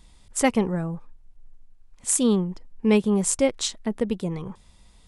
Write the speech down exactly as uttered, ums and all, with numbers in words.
Second row. Seamed, making a stitch at the beginning.